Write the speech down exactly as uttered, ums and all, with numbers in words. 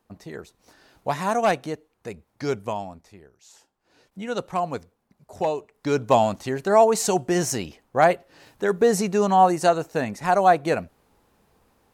volunteers. Well, how do I get the good volunteers? You know the problem with, quote, good volunteers, they're always so busy, right? They're busy doing all these other things. How do I get them?